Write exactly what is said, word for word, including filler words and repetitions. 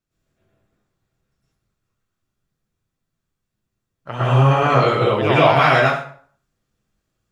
อ่าเออเออโอ้ยหล่อมากเลยนะ